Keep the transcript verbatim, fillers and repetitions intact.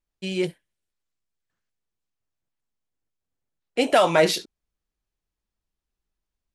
E então, mas